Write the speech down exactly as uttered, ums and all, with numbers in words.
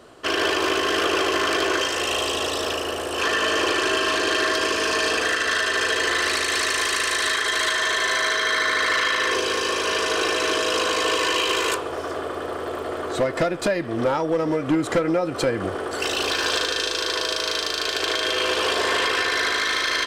So I cut a table. Now what I'm going to do is cut another table.